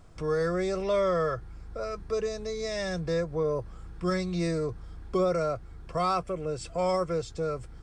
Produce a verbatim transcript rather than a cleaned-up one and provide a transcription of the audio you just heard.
temporary allure, uh, but in the end it will bring you but a profitless harvest of